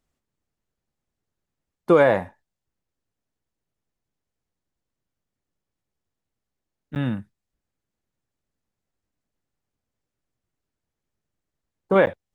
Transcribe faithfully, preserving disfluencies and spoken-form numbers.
对，嗯，对。